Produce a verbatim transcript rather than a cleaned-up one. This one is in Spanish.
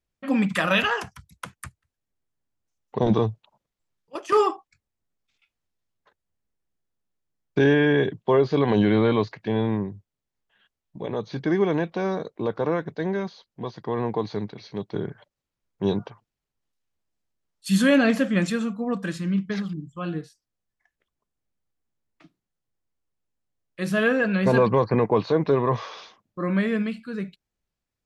con mi carrera? ¿Cuánto? Ocho. Sí, por eso la mayoría de los que tienen, bueno, si te digo la neta, la carrera que tengas, vas a acabar en un call center, si no te miento. Si soy analista financiero, solo cobro trece mil pesos mensuales. El salario de analista Ganas más en un call center, bro. promedio en México es de